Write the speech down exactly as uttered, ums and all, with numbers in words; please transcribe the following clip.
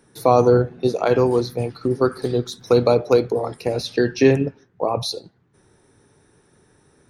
His father, his idol, was Vancouver Canucks play-by-play broadcaster Jim Robson.